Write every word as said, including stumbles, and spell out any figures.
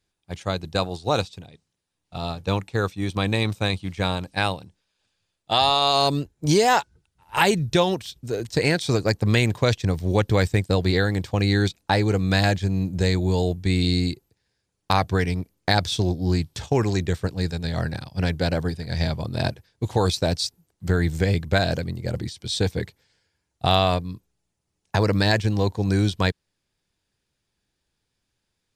I tried the devil's lettuce tonight. Uh, don't care if you use my name. Thank you, John Allen. Um, yeah, I don't, the, to answer the, like the main question of what do I think they'll be airing in twenty years, I would imagine they will be operating absolutely, totally differently than they are now. And I'd bet everything I have on that. Of course, that's very vague bet. I mean, you got to be specific. Um, I would imagine local news might